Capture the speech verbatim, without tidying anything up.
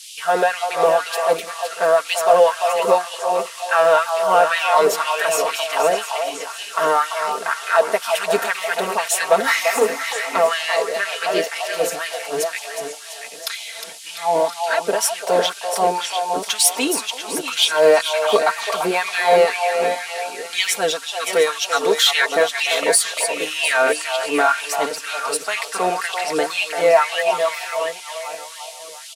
Hameru by mohol dostať bezbalovou fyzikou a vyhľadáme, že on sa otrasie ešte ďalej. A, a takých ľudí treba mať doma v seba, ale treba vedieť aj tie zmeny aspekty. No, to je presne to, že potom, čo s tým, že ako, ako to vieme, jasné, že to je už na dlhšie a každý je osobný a každý má presne to spektrum, každý sme niekde, ale